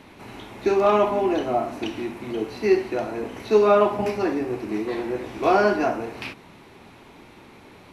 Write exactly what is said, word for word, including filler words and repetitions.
旧钢的风筝啊，是比比较贴切的。旧钢的红色印的这个一个完全的。